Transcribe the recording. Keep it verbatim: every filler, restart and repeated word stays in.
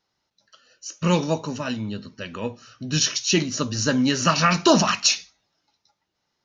"Sprowokowali mnie do tego, gdyż chcieli sobie ze mnie zażartować."